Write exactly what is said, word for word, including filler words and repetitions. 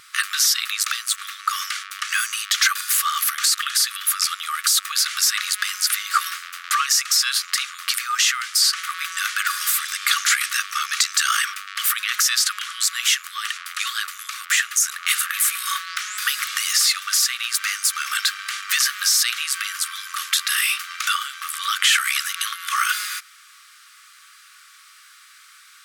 At Mercedes-Benz Wollongong, no need to travel far for exclusive offers on your exquisite Mercedes-Benz vehicle. Pricing certainty will give you assurance there will be no better offer in the country at that moment in time. Offering access to models nationwide, you'll have more options than ever before. Make this your Mercedes-Benz moment. Visit Mercedes-Benz Wollongong today, the home of luxury in the Illawarra.